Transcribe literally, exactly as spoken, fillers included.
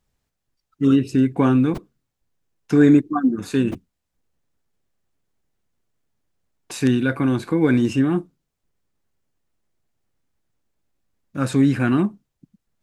Sí, sí, ¿cuándo? Tú dime cuándo, sí. Sí, la conozco, buenísima. A su hija, ¿no?